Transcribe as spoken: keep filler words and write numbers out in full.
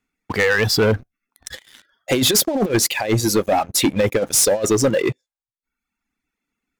Bulgaria, so... He's just one of those cases of um, technique over size, isn't he?